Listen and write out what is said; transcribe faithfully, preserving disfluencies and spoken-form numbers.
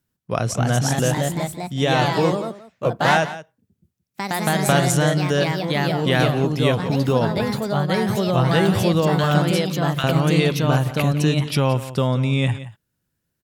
و از نسل یعقوب و بعد فرزند یعقوب یهودا بود. وعده خداوند برای برکت جاودانی